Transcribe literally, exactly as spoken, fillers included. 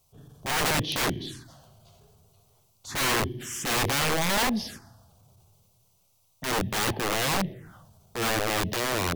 What are we going to choose? To save our lives and back away, or lay down